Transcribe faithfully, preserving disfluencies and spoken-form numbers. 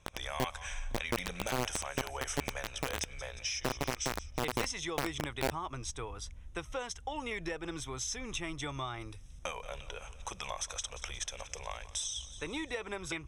the Ark, and you need a map to find your way from menswear to men's shoes. If this is your vision of department stores, the first all-new Debenhams will soon change your mind. Oh, and uh, could the last customer please turn off the lights? The new Debenhams in